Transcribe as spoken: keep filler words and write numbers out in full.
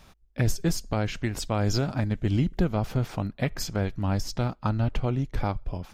Es ist beispielsweise eine beliebte Waffe von Ex-Weltmeister Anatoli Karpow.